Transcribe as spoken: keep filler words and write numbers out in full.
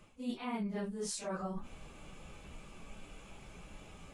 The end of the struggle.